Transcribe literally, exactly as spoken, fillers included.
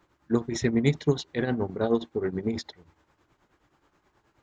Los viceministros eran nombrados por el ministro.